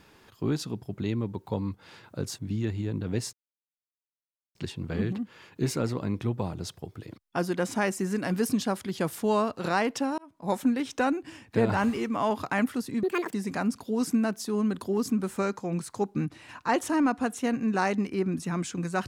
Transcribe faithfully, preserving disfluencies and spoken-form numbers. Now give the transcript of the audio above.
größere Probleme bekommen als wir hier in der westlichen Welt. Mhm. Ist also ein globales Problem. Also das heißt, Sie sind ein wissenschaftlicher Vorreiter, hoffentlich dann, der ja. dann eben auch Einfluss üben kann auf diese ganz großen Nationen mit großen Bevölkerungsgruppen. Alzheimer-Patienten leiden eben, Sie haben schon gesagt,